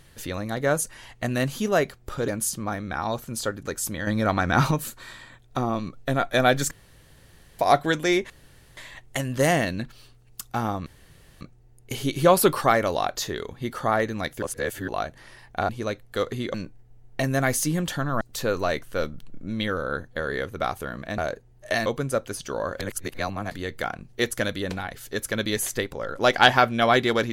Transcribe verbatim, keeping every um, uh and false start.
feeling, I guess. And then he like put it against my mouth and started like smearing it on my mouth. Um, and I, and I just awkwardly. And then, um, he, he also cried a lot too. He cried and like threw a lot. Uh, he like go, he, um, and then I see him turn around to like the mirror area of the bathroom and, uh, and opens up this drawer and it's going to be a gun. It's going to be a knife. It's going to be a stapler. Like, I have no idea what he